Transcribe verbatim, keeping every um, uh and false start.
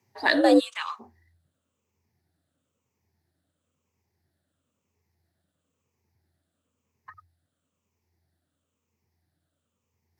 Khoảng bao nhiêu độ?